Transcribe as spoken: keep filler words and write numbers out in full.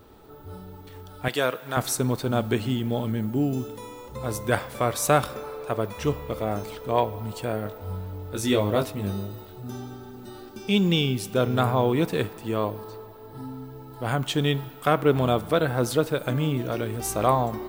اگر نفس متنبهی مؤمن بود، از ده فرسخ توجه به قتلگاه می کرد و زیارت می نمود. این نیز در نهایت احتیاط. و همچنین قبر منور حضرت امیر علیه السلام